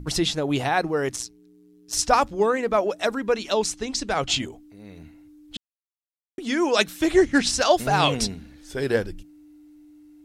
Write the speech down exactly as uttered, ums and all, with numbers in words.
conversation that we had where it's stop worrying about what everybody else thinks about you. Mm. Just you, like, figure yourself mm. out. Say that again.